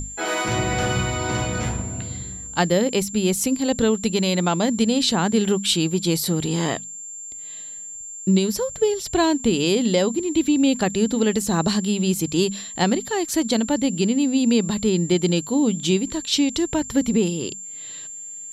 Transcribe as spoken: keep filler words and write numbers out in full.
අද S B S Sinhala ප්‍රවෘත්තිගෙනන මම දිනේෂා දිල්රුක්ෂී Wijesuriya. New south Wales ප්‍රාන්තයේ ලැබුගිනි නිවීමේ කටයුතු වලට සහභාගී වී සිටි ඇමරිකා එක්සත් ජනපදයේ ගිනි නිවීමේ බටෙන් දෙදෙනෙකු ජීවිතක්ෂයට පත්ව තිබේ.